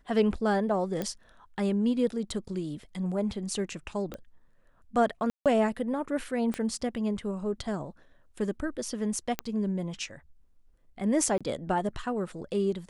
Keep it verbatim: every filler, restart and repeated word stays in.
Having planned all this, I immediately took leave and went in search of Talbot. But on the way I could not refrain from stepping into a hotel for the purpose of inspecting the miniature. And this I did by the powerful aid of the